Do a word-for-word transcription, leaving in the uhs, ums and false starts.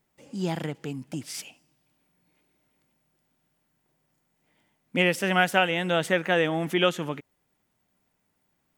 y arrepentirse. Mire, esta semana estaba leyendo acerca de un filósofo que